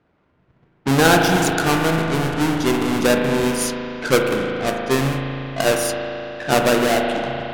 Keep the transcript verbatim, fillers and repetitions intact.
Unagi is a common ingredient in Japanese cooking, often as kabayaki.